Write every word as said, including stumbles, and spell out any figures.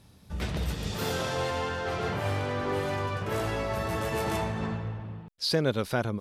Senator Fatima